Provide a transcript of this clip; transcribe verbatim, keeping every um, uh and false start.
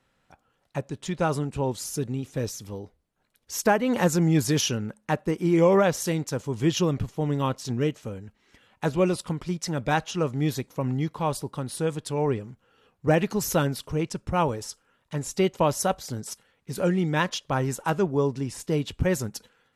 at the two thousand twelve Sydney Festival. Studying as a musician at the Eora Centre for Visual and Performing Arts in Redfern, as well as completing a Bachelor of Music from Newcastle Conservatorium, Radical Sun's creative prowess and steadfast substance is only matched by his otherworldly stage presence